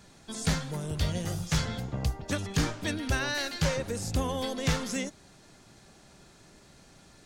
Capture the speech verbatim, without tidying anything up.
someone else. Just keep in mind, every storm ends in